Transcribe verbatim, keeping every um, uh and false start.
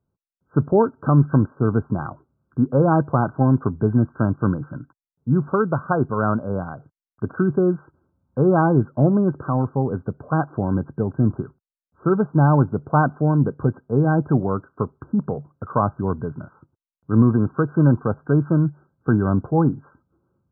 Support comes from ServiceNow, the A I platform for business transformation. You've heard the hype around A I. The truth is, A I is only as powerful as the platform it's built into. ServiceNow is the platform that puts A I to work for people across your business, removing friction and frustration for your employees.